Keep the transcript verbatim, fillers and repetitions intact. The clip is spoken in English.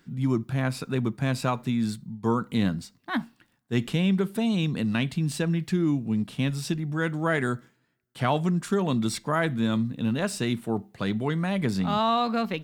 you would pass. They would pass out these burnt ends. Huh. They came to fame in nineteen seventy-two when Kansas City-bred writer Calvin Trillin described them in an essay for Playboy magazine. Oh, go figure.